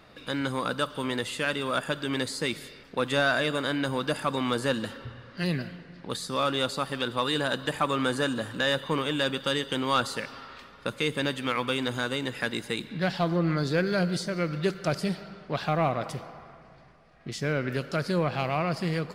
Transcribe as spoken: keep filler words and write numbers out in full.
أنه أدق من الشعر وأحد من السيف، وجاء أيضا أنه دحض مزلة. أين؟ والسؤال يا صاحب الفضيلة: الدحض المزلة لا يكون إلا بطريق واسع، فكيف نجمع بين هذين الحديثين؟ دحض المزلة بسبب دقته وحرارته، بسبب دقته وحرارته يكون